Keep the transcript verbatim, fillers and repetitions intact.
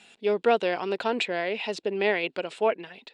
Your brother, on the contrary, has been married but a fortnight.